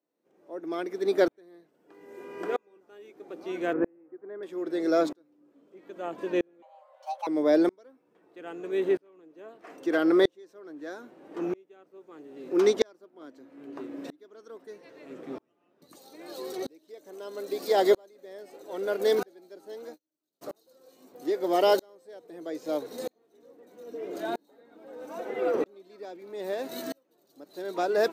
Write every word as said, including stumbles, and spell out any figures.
और डिमांड कितनी करते हैं? बोलता जी एक पच्चीस कर रहे हैं। कितने में छोड़ देंगे लास्ट? एक दस दे देंगे। मोबाइल नंबर चौरानवे छे सौ उनंजा चौरानवे छे सौ उनंजा उन्नीस चार सौ पाँच जी उन्नीस चार सौ पाँच। ठीक है ब्रदर, ओके, थैंक यू। देखिए खन्ना मंडी की आगे वाली भैंस, ऑनर नेम देविंदर सिंह, ये गवारा गांव से आते हैं भाई साहब। नीली रावी में है, मत्थे में बाल है,